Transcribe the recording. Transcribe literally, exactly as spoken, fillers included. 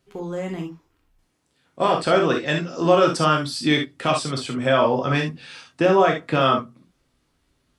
learning. Oh, totally. And a lot of the times your customers from hell, I mean, they're like um,